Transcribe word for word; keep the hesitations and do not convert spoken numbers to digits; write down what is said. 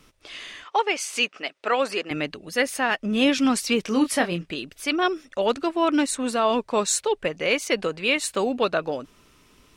Ove sitne, prozirne meduze sa nježno svjetlucavim pipcima odgovorne su za oko sto pedeset do dvjesto uboda godišnje.